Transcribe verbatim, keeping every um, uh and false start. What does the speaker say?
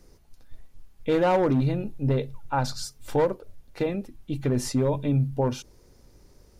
Era aborigen de Ashford, Kent y creció en Portsmouth.